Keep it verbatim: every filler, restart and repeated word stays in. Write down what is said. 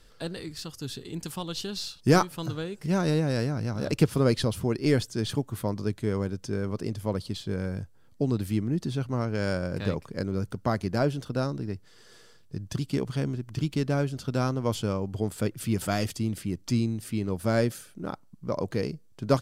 En ik zag dus intervalletjes ja. van de week. Ja, ja, ja, ja, ja, ja. Ik heb van de week zelfs voor het eerst uh, schrokken van dat ik uh, het, uh, wat intervalletjes uh, onder de vier minuten, zeg maar, uh, dook. En omdat ik een paar keer duizend gedaan. Ik deed, deed drie keer op een gegeven moment heb ik drie keer duizend gedaan. Dan was uh, begon vier vijftien, vier tien, vier nul vijf. Nou, wel oké. Okay. Toen dacht